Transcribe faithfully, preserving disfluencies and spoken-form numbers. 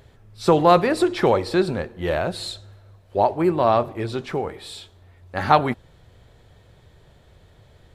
So love is a choice, isn't it? Yes. What we love is a choice. Now, how we